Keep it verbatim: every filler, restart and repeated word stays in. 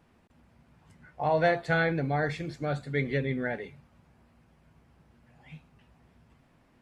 All that time, the Martians must have been getting ready.